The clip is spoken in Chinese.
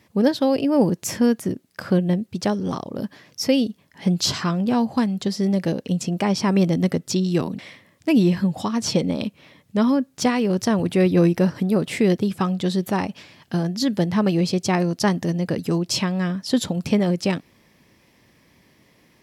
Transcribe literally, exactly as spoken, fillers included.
我那时候因为我车子可能比较老了，所以很常要换就是那个引擎盖下面的那个机油，那个也很花钱耶。然后加油站我觉得有一个很有趣的地方，就是在呃日本他们有一些加油站的那个油枪啊是从天而降，